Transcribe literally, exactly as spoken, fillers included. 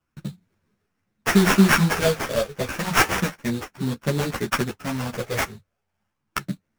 Two seasons later, they finished second in the promoted to the Premier Division.